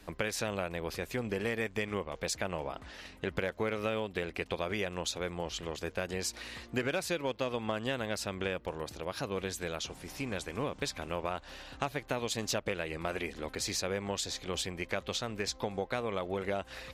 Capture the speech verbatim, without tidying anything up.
empresa en la negociación del E R E de Nueva Pescanova. El preacuerdo, del que todavía no sabemos los detalles, deberá ser votado mañana en asamblea por los trabajadores de las oficinas de Nueva Pescanova afectados en Chapela y en Madrid. Lo que sí sabemos es que los sindicatos han desconvocado la huelga